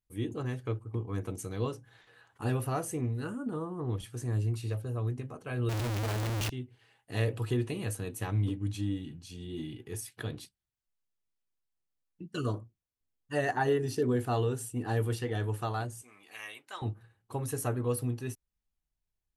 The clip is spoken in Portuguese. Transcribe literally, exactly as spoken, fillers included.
Vitor, né? Fica comentando esse negócio. Aí eu vou falar assim, ah, não, tipo assim, a gente já fez há muito tempo atrás, a gente, é, porque ele tem essa, né, de ser amigo de, de esse Kant. Então, é, aí ele chegou e falou assim, aí eu vou chegar e vou falar assim, é, então, como você sabe, eu gosto muito desse.